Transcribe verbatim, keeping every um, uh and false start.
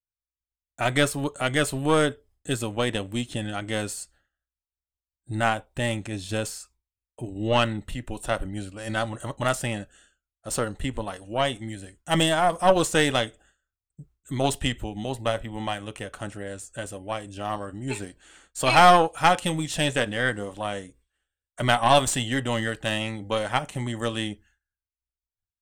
I guess I guess what is a way that we can, I guess, not think is just one people type of music. And I'm, when I'm saying a certain people, like white music, I mean, I I would say like most people, most black people might look at country as, as a white genre of music. So how how can we change that narrative? Like, I mean, obviously you're doing your thing, but how can we really